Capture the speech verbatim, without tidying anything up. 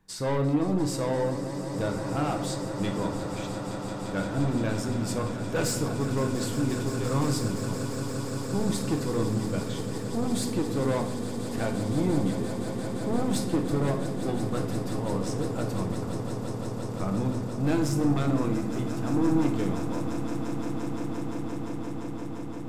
سالیان سال در حبس نگاه داشت. در همین لحظه عیسی دست خود را به سوی تو دراز می‌کند. اوست که تو را می‌بخشد، اوست که تو را تغییر می‌دهد، اوست که تو را قوت تازه عطا می‌کند. فرمود نزد من آیید ای تمامی گناهان